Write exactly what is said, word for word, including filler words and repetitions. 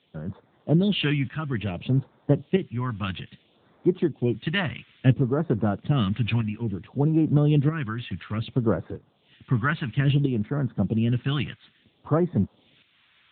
and they'll show you coverage options that fit your budget. Get your quote today at Progressive dot com to join the over twenty-eight million drivers who trust Progressive. Progressive Casualty Insurance Company and Affiliates. Price and